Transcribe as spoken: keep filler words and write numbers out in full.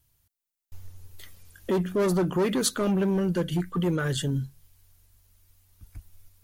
It was the greatest compliment that he could imagine.